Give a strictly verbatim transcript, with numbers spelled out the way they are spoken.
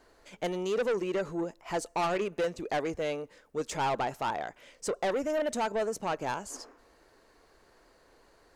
and in need of a leader who has already been through everything with trial by fire. So everything I'm going to talk about in this podcast